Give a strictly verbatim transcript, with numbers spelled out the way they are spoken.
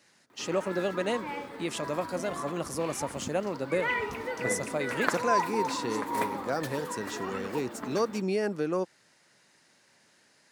שלא יכולים לדבר ביניהם, אי אפשר דבר כזה, אנחנו חייבים לחזור לשפה שלנו, לדבר בשפה העברית. צריך להגיד שגם הרצל, שהוא העריץ, לא דמיין ולא